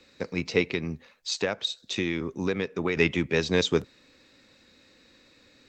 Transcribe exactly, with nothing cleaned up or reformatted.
taken steps to limit the way they do business with